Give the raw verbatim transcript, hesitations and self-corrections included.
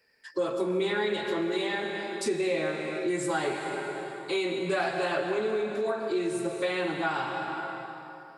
But from marrying it from there to there is like, and that, that winnowing fork is the fan of God.